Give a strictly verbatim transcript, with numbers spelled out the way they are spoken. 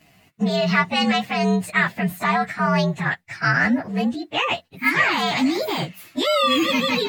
We have been my friend uh, from style calling dot com, Lindy Barrett. Hi, I mean it. Yay!